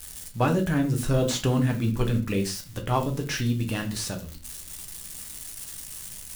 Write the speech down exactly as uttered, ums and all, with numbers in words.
By the time the third stone had been put in place, the top of the tree began to settle.